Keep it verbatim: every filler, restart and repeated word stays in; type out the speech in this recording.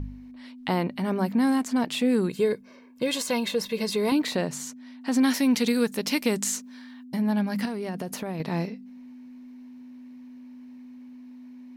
And and I'm like, no, that's not true. You're you're just anxious because you're anxious. It has nothing to do with the tickets. And then I'm like, oh, yeah, that's right. I